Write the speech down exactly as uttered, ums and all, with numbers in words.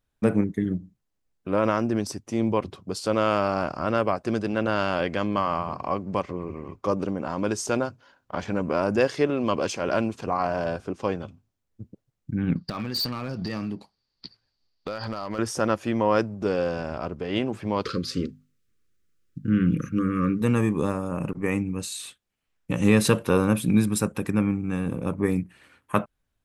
عندك من كام؟ لا انا عندي من ستين برضو، بس انا انا بعتمد ان انا اجمع اكبر قدر من اعمال السنة عشان ابقى داخل ما بقاش قلقان في الع... في الفاينل. مم. تعمل السنة عليها قد ايه عندكم؟ لا احنا اعمال السنة في مواد آه، أربعين وفي مواد خمسين. مم. احنا عندنا بيبقى أربعين بس، يعني هي ثابتة، نفس النسبة ثابتة كده من آه، أربعين حتى.